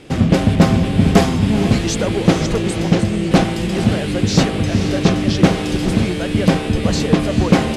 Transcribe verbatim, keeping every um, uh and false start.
Мы увидишь того, что не смог изменить. И не знаю, зачем и как дальше мне жить. Все пустые надежды поглощают собой